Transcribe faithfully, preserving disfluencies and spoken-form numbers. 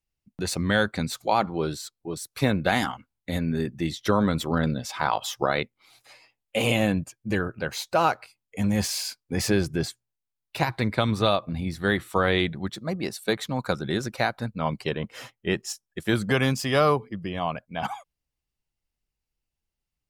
this American squad was was pinned down, and the, these Germans were in this house, right? And they're they're stuck. And this this is this captain comes up, and he's very afraid, which maybe it's fictional because it is a captain. No, I'm kidding. It's if it was a good N C O, he'd be on it. No.